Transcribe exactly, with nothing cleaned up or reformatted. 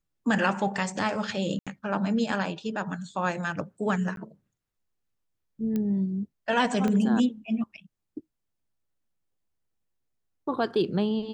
เหมือนเราโฟกัสได้โอเคเนี่ยพอเราไม่มีอะไรที่แบบมันคอยมารบกวนเราอืมก็อาจจะดูเข้าใจนิ่งๆไปหน่อยปกติไม่